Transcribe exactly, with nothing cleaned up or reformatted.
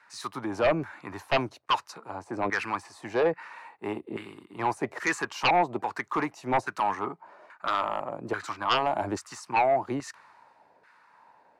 c'est surtout des hommes et des femmes qui portent euh, ces engagements et ces sujets. Et, et, et on s'est créé cette chance de porter collectivement cet enjeu. Euh, direction générale, investissement, risque.